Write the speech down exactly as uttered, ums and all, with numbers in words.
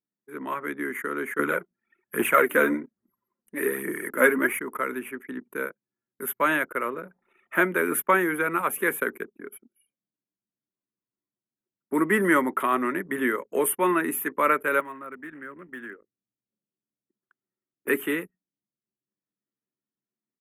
bizi mahvediyor, şöyle şöyle. E, Şarkel'in e, gayrimeşru kardeşi Filip de İspanya kralı. Hem de İspanya üzerine asker sevk et diyorsunuz. Bunu bilmiyor mu Kanuni? Biliyor. Osmanlı istihbarat elemanları bilmiyor mu? Biliyor. Peki